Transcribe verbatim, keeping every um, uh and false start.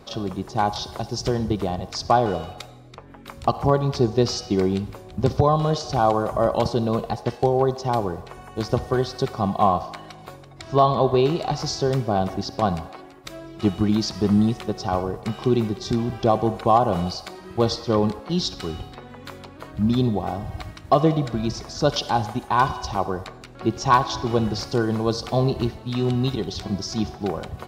actually detached as the stern began its spiral. According to this theory, the foremost tower, or also known as the forward tower, was the first to come off, flung away as the stern violently spun. Debris beneath the tower, including the two double bottoms, was thrown eastward. Meanwhile, other debris such as the aft tower detached when the stern was only a few meters from the seafloor.